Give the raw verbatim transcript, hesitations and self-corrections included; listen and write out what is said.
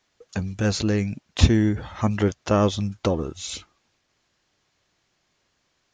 embezzling two hundred thousand dollars.